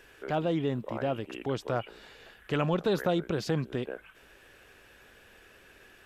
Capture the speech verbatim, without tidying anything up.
cada identidad expuesta, que la muerte está ahí presente.